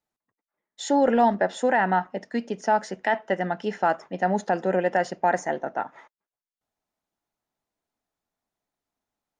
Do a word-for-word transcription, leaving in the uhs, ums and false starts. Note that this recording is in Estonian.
Suur loom peab surema, et kütid saaksid kätte tema kihvad, mida mustal turul edasi parseldada.